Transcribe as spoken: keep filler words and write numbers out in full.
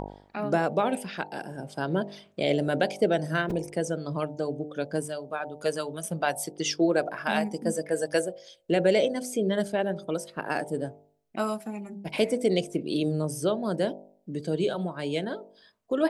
آه. ب باعرف أحققها فاهمة؟ يعني لمّا باكتب أنا هاعمل كذا النهارده وبُكرة كذا وبعده كذا ومثلًا بعد ست شهور أبقى حققت إمم. كذا، كذا، كذا، لا بالاقي نفسي إن أنا فعلًا خلاص حققت ده. آه فعلًا. فحتّة إنِّك تبقي منظّمة ده بطريقة معيّنة كل واحد